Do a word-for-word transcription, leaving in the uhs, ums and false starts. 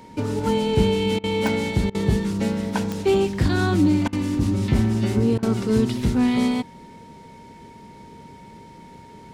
Becoming real good friends.